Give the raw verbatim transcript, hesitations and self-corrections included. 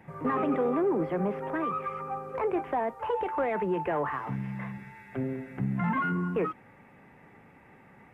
Nothing to lose or misplace. And it's a take-it-wherever-you-go house. Here's